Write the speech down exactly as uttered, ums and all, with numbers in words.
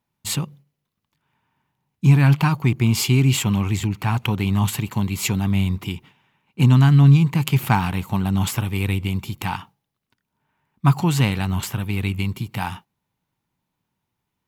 In realtà quei pensieri sono il risultato dei nostri condizionamenti e non hanno niente a che fare con la nostra vera identità. Ma cos'è la nostra vera identità?